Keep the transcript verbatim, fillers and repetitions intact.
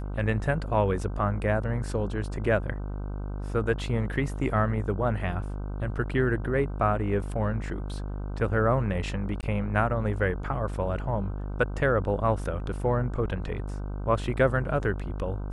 and intent always upon gathering soldiers together, so that she increased the army the one half, and procured a great body of foreign troops, till her own nation became not only very powerful at home, but terrible also to foreign potentates, while she governed other people